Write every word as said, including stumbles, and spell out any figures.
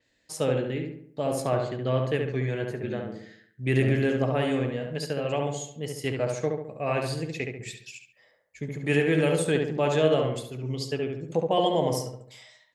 Asla öyle değil. Daha sakin, daha tempoyu yönetebilen, birebirleri daha iyi oynayan. Mesela Ramos Messi'ye karşı çok acizlik çekmiştir. Çünkü birebirlerde sürekli bacağı dalmıştır. Bunun sebebi de topu alamaması.